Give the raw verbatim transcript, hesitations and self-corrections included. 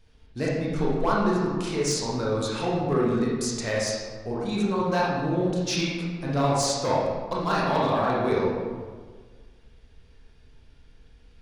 Let me put one little kiss on those homebrew lips, Tess, or even on that warmed cheek, and I'll stop. On my honor, I will.